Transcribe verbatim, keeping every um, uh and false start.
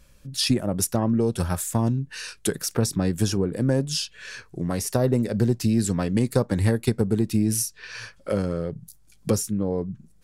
شيء أنا بستعمله to have fun, to express my visual image و my styling abilities و my makeup and hair capabilities. uh, بس إنه